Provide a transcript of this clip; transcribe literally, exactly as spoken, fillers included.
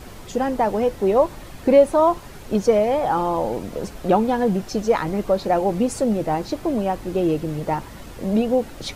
배출한다고 했고요. 그래서 이제 어, 영향을 미치지 않을 것이라고 믿습니다. 식품의약국의 얘기입니다. 미국